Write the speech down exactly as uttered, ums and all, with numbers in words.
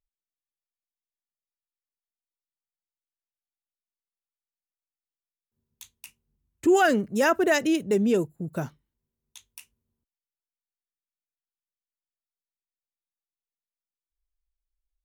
Tuwon ya fi daɗi da miyar kuka.